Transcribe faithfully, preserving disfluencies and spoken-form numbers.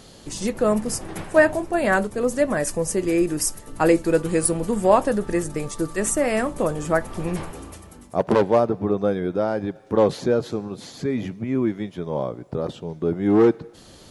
de Campos foi acompanhado pelos demais conselheiros. A leitura do resumo do voto é do presidente do T C E, Antônio Joaquim. Aprovado por unanimidade, processo número seis mil e vinte e nove, traço um, dois mil e oito,